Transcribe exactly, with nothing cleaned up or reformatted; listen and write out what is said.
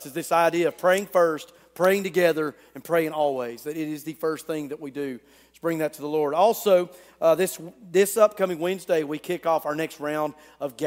It's this idea of praying first, praying together, and praying always. That it is the first thing that we do. Let's bring that to the Lord. Also, uh, this, this upcoming Wednesday, we kick off our next round of